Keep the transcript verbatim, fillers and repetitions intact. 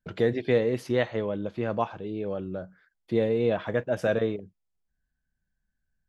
تركيا دي فيها ايه سياحي، ولا فيها بحر ايه، ولا فيها ايه حاجات اثريه؟